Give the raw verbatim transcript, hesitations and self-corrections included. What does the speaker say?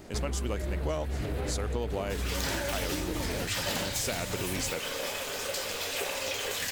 As much as we like to think, well, Circle of Life, Coyote lived there or something, that's sad, but at least that